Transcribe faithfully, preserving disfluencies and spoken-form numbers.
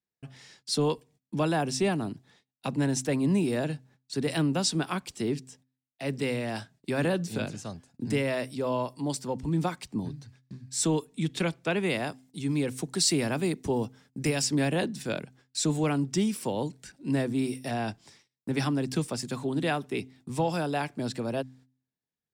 Så vad lärde sig hjärnan? Att när den stänger ner, så det enda som är aktivt är det jag är rädd för. Intressant. Mm. Det jag måste vara på min vakt mot. Mm. Mm. Så ju tröttare vi är, ju mer fokuserar vi på det som jag är rädd för. Så våran default när vi, eh, när vi hamnar i tuffa situationer, det är alltid, vad har jag lärt mig jag ska vara rädd?